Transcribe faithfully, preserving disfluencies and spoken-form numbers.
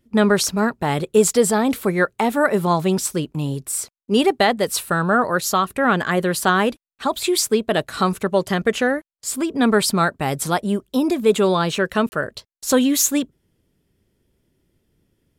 Sleep Number Smart Bed is designed for your ever-evolving sleep needs. Need a bed that's firmer or softer on either side? Helps you sleep at a comfortable temperature? Sleep Number Smart Beds let you individualize your comfort, so you sleep